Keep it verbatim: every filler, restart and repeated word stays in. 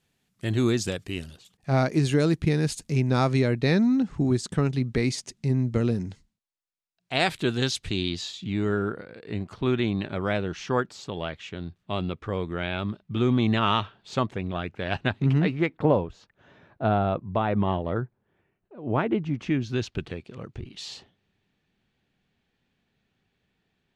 And who is that pianist? Uh, Israeli pianist Einav Yarden, who is currently based in Berlin. After this piece, you're including a rather short selection on the program, Blumina, something like that. Mm-hmm. I get close, uh, by Mahler. Why did you choose this particular piece?